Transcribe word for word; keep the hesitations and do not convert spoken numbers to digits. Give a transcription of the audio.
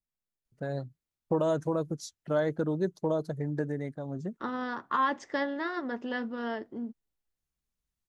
है। थोड़ा थोड़ा कुछ ट्राई करोगे, थोड़ा सा हिंट देने का मुझे? आ, आजकल ना मतलब